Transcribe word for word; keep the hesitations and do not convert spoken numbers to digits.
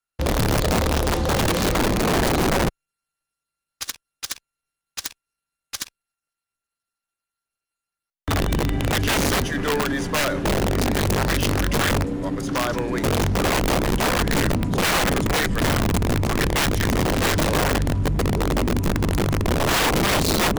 Doherty's file. Information retrieved. Office five oh eight. Wait for now. I'll get back to you.